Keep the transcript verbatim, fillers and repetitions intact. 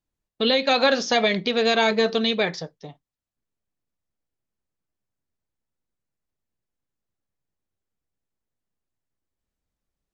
तो लाइक अगर सेवेंटी वगैरह आ गया तो नहीं बैठ सकते?